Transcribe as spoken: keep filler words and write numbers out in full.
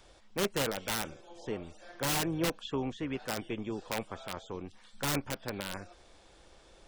ในแต่ละด้านเช่นการยกสูงชีวิตการเป็นอยู่ของประชาชนการพัฒนา